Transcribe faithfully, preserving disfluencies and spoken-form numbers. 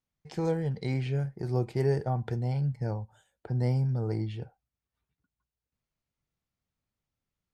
Particular in Asia is located on Penang Hill, Penang, Malaysia.